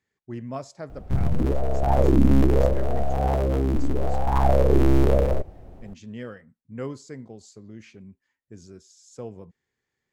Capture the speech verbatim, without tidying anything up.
We must have the power of engineering. No single solution is a silver